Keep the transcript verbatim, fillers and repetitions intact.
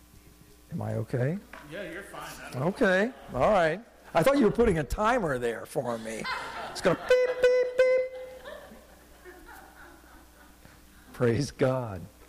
Am I okay? Yeah, you're fine. Okay, all right. I thought you were putting a timer there for me. It's going to beep, beep, beep. Praise God.